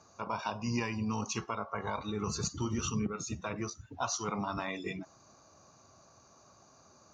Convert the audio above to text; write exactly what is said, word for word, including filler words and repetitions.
Trabaja día y noche para pagarle los estudios universitarios a su hermana Elena.